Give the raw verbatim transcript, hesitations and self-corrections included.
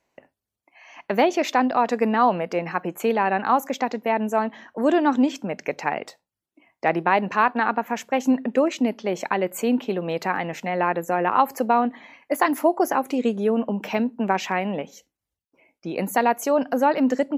Welche Standorte genau mit den H P C-Ladern ausgestattet werden sollen, wurde noch nicht mitgeteilt. Da die beiden Partner aber versprechen, durchschnittlich alle zehn Kilometer eine Schnellladesäule aufzubauen, ist ein Fokus auf die Region um Kempten wahrscheinlich. Die Installation soll im dritten